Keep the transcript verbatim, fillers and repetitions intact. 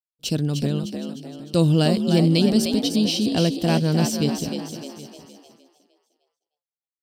Černobyl. Tohle je nejbezpečnější elektrárna na světě.